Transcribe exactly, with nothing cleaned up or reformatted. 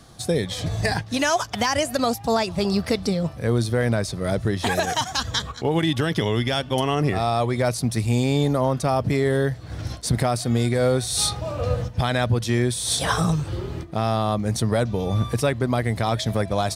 stage. Yeah. You know, that is the most polite thing you could do. It was very nice of her. I appreciate it. Well, what are you drinking? What do we got going on here? Uh, we got some Tajín on top here, some Casamigos, pineapple juice. Yum. Um, and some Red Bull. It's like been my concoction for like the last